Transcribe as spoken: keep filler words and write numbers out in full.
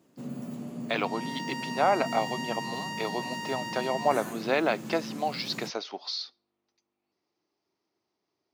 Elle relie Épinal à Remiremont et remontait antérieurement la Moselle quasiment jusqu'à sa source.